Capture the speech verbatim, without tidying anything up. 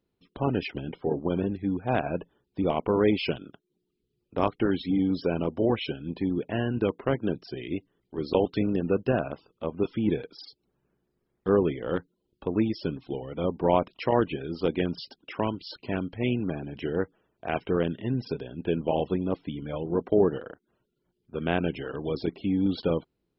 punishment for women who had the operation. Doctors use an abortion to end a pregnancy, resulting in the death of the fetus. Earlier, police in Florida brought charges against Trump's campaign manager after an incident involving a female reporter. The manager was accused of